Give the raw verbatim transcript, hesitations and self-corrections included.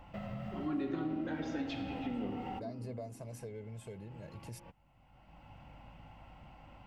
Ama neden dersen hiç fikrim yok. Bence ben sana sebebini söyleyeyim ya. İkisi